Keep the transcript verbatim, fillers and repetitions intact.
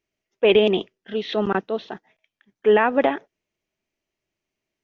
Perenne, rizomatosa, glabra,